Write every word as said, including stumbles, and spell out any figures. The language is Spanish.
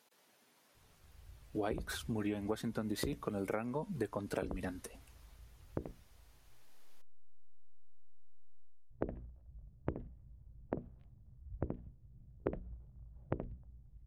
Wilkes murió en Washington D. C. con el rango de contraalmirante.